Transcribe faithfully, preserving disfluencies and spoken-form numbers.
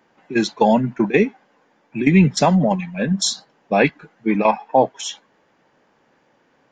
is gone today, leaving some monuments, like Villa Haux.